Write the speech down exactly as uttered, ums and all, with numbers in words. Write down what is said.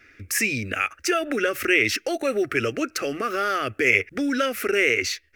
Tsina, Jabula Fresh, okwebuphelo buthoma gape, Bula Fresh.